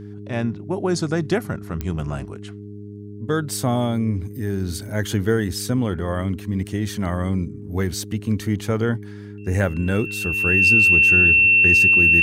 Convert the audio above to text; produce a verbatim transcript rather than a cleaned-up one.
And what ways are they different from human language? Birdsong is actually very similar to our own communication, our own way of speaking to each other. They have notes or phrases, which are basically the